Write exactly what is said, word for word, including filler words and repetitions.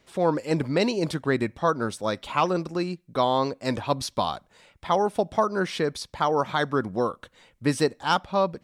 platform and many integrated partners like Calendly, Gong, and HubSpot. Powerful partnerships power hybrid work. Visit app hub